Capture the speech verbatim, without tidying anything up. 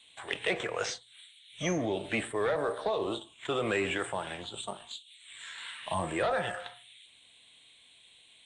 ridiculous, you will be forever closed to the major findings of science. On the other hand,